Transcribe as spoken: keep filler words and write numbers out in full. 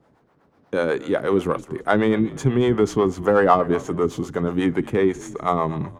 Uh, yeah, it was rusty. I mean, to me, this was very obvious that this was going to be the case. Um,